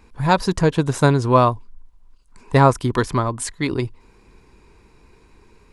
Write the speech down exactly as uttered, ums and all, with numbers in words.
Perhaps a touch of the sun as well. The housekeeper smiled discreetly.